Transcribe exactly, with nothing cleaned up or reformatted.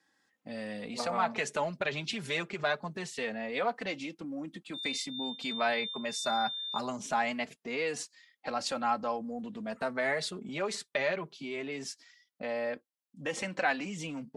É, isso uhum. é uma questão para a gente ver o que vai acontecer, né? Eu acredito muito que o Facebook vai começar a lançar N F Ts relacionado ao mundo do metaverso, e eu espero que eles é, descentralizem um